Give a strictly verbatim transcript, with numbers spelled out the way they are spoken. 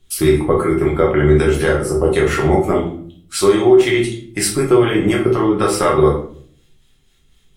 Шли к покрытым каплями дождя запотевшим окнам, в свою очередь испытывали некоторую досаду.